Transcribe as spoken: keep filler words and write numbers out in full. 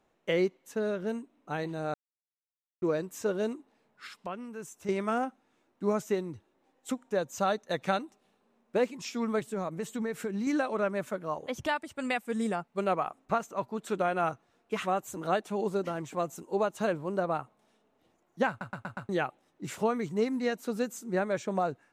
Creatorin, einer Influencerin. Spannendes Thema. Du hast den Zug der Zeit erkannt. Welchen Stuhl möchtest du haben? Bist du mehr für lila oder mehr für grau? Ich glaube, ich bin mehr für lila. Wunderbar. Passt auch gut zu deiner ja. schwarzen Reithose, deinem schwarzen Oberteil. Wunderbar. Ja, ja. Ich freue mich, neben dir zu sitzen. Wir haben ja schon mal